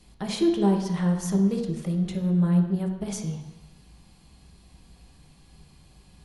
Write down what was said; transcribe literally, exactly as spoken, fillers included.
I should like to have some little thing to remind me of Bessie.